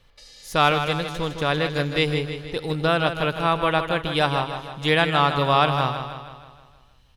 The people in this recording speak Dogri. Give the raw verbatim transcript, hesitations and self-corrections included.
सार्वजनक शौचालय गंदे हे ते उं'दा रक्ख-रखाऽ बड़ा घटिया हा, जेह्ड़ा नागवार हा।